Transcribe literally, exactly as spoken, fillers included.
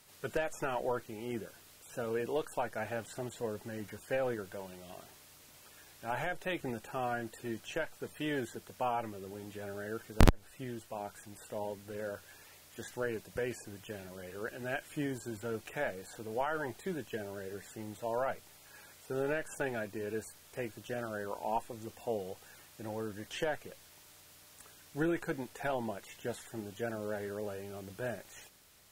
But that's not working either. So it looks like I have some sort of major failure going on. Now I have taken the time to check the fuse at the bottom of the wind generator because I have a fuse box installed there just right at the base of the generator, and that fuse is okay. So the wiring to the generator seems alright. So the next thing I did is take the generator off of the pole in order to check it. Really couldn't tell much just from the generator laying on the bench.